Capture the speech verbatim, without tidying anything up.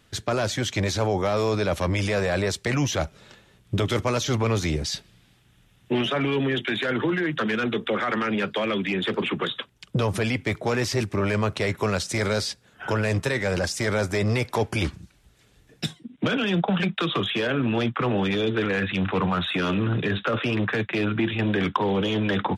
Palacios, quien es abogado de la familia de alias Pelusa. Doctor Palacios, buenos días. Un saludo muy especial, Julio, y también al doctor Harman y a toda la audiencia, por supuesto. Don Felipe, ¿cuál es el problema que hay con las tierras, con la entrega de las tierras de Necoclí? Bueno, hay un conflicto social muy promovido desde la desinformación. Esta finca que es Virgen del Cobre en Necoclí